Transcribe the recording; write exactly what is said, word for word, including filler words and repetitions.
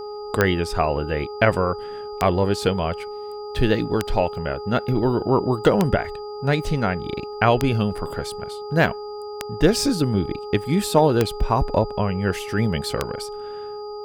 greatest holiday ever. I love it so much. Today we're talking about, we're, we're, we're going back, nineteen ninety-eight, I'll Be Home for Christmas. Now, this is a movie, if you saw this pop up on your streaming service,